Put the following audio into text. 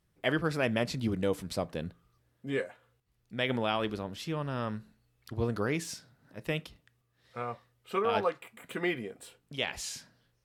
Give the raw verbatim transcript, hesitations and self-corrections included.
every person I mentioned, you would know from something. Yeah. Megan Mullally was on. Was she on um, Will and Grace? I think. Oh, uh, so they're uh, all like comedians. Yes.